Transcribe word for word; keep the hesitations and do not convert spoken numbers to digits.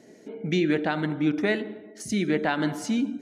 B. Vitamin B twelve, C. Vitamin C,